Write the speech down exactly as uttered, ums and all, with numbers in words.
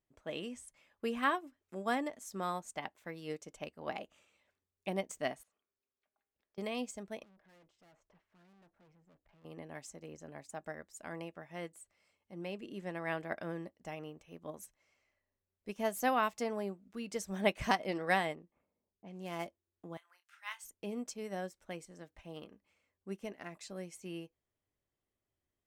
place, we have one small step for you to take away. And it's this. Danae simply encouraged us to find the places of pain in our cities and our suburbs, our neighborhoods, and maybe even around our own dining tables. Because so often we, we just want to cut and run. And yet, when we press into those places of pain, we can actually see